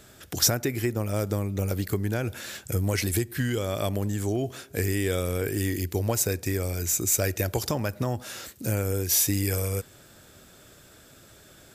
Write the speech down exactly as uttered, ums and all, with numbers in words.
pour s'intégrer dans la dans, dans la vie communale. Euh, moi, je l'ai vécu à, à mon niveau et, euh, et et pour moi, ça a été euh, ça a été important. Maintenant, euh, c'est euh,